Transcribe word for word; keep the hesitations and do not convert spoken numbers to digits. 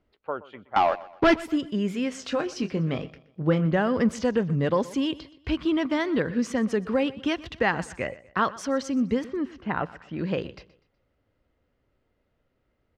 purchasing power. What's the easiest choice you can make? Window instead of middle seat? Picking a vendor who sends a great gift basket? Outsourcing business tasks you hate?